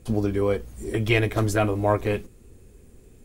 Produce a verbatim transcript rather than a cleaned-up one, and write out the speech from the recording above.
to do it. Again, it comes down to the market.